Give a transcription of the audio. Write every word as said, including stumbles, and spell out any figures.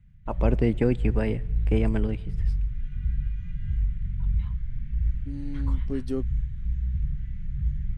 Aparte de Yoji, vaya, que ya me lo dijiste. Mm, pues yo